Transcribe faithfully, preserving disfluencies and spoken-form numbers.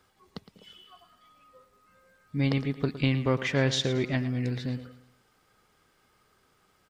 Many people in Berkshire, Surrey and Middlesex.